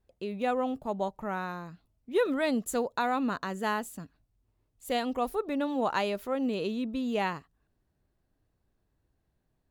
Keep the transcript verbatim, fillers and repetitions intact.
ewiaro nkɔbɔ koraa. Wim rentew ara ma adze asa. Sɛ nkurɔfo binom wɔ ayeforo na eyi bi yɛ a,